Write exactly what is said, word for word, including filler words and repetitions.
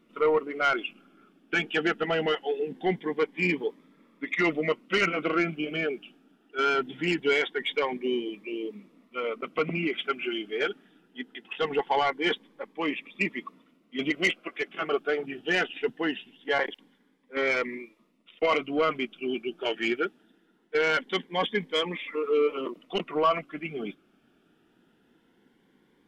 extraordinários, tem que haver também uma, um comprovativo de que houve uma perda de rendimento uh, devido a esta questão do, do, da, da pandemia que estamos a viver, e, e porque estamos a falar deste apoio específico. E eu digo isto porque a Câmara tem diversos apoios sociais um, fora do âmbito do, do Covid. Uh, portanto, nós tentamos uh, controlar um bocadinho isso.